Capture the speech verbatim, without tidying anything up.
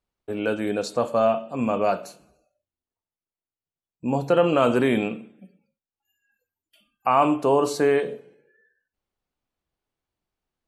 الذीन इस्तफ़ा अम्मा बाद। मोहतरम नाज़रीन, आम तौर से